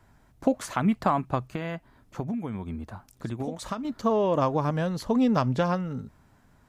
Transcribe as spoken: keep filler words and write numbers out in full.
폭 사 미터 안팎의 좁은 골목입니다. 그리고 폭 사 미터라고 하면 성인 남자 한